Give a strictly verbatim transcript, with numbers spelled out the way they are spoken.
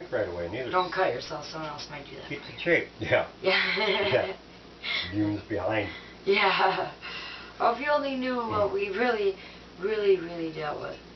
right away neither. Don't cut yourself, someone else might do that. Keep the shape. Yeah. Yeah. Yeah. Views behind. Yeah. Oh, if you only knew what we really, really, really dealt with.